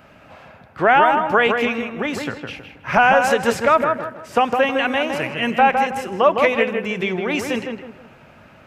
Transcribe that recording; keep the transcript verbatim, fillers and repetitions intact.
Groundbreaking research has discovered something amazing. In fact, it's located in the, the recent